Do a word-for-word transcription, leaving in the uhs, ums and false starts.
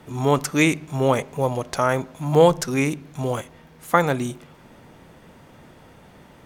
Montrez-moi. One more time. Montrez-moi. Finally,